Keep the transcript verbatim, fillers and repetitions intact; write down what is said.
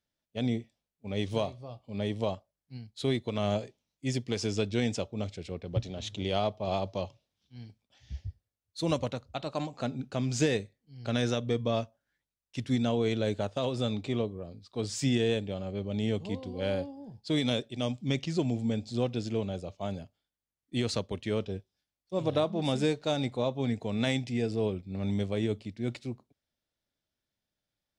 yani unaivaa unaivaa mm. so iko na hizi places za joints hakuna chochote but inashikilia hapa hapa mm. so unapata hata kama kamzee mm. kanaweza beba kitu inawe like a thousand kilograms cause si yeye ndio anabeba ni hiyo kitu oh. eh. so ina ina make hizo movements zote zile unaweza fanya hiyo support yote so yeah, but hapo mazeka niko hapo niko ninety years old na nimevaa hiyo kitu hiyo kitu